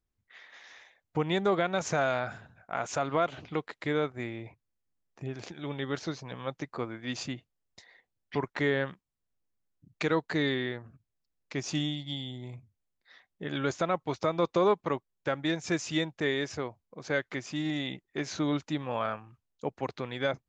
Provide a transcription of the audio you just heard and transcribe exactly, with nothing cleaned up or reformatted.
poniendo ganas a, a salvar lo que queda de, del universo cinemático de D C, porque creo que, que sí eh, lo están apostando todo, pero también se siente eso, o sea que sí es su última am, oportunidad.